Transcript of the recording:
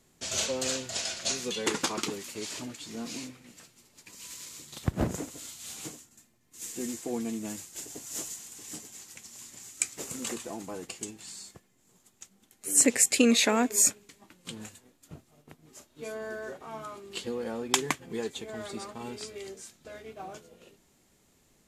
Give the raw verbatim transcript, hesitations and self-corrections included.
Uh, this is a very popular cake. How much is that one? thirty-four ninety-nine. Let me get that one by the case. sixteen shots. Yeah. Your um, killer alligator. We gotta check how much these cost.